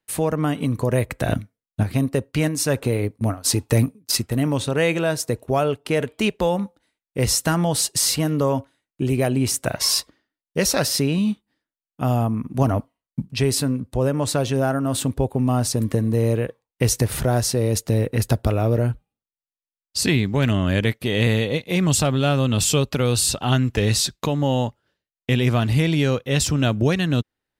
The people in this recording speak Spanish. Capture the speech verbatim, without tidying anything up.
forma incorrecta. La gente piensa que, bueno, si, ten, si tenemos reglas de cualquier tipo, estamos siendo legalistas. ¿Es así? Um, bueno, Jason, ¿podemos ayudarnos un poco más a entender esta frase, este, esta palabra? Sí, bueno, Eric, eh, hemos hablado nosotros antes cómo el Evangelio es una buena noticia